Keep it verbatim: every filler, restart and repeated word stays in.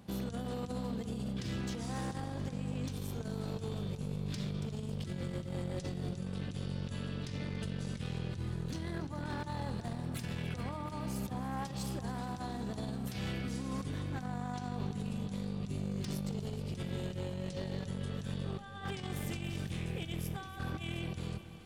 slowly, child is slowly taken. The violence, goes such silence, who are we mistaken? What you see, it's not me.